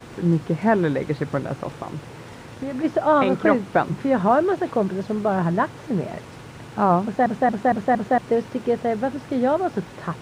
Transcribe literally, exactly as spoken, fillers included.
mycket hellre lägger sig på den där soffan. Jag blir så avundsjuk, för jag har en massa kompisar som bara har lagt sig ner. Ja. Och sen, och sen, och sen, och sen, och sen, och sen, och sen tycker jag så här, varför ska jag vara så tapp?